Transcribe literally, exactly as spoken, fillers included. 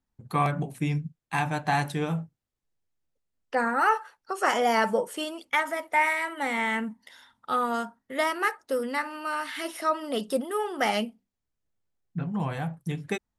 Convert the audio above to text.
Coi bộ phim Avatar chưa? Có, có phải là bộ phim Avatar mà ờ, ra mắt từ năm ờ, hai không không chín đúng không bạn? Đúng rồi á, những cái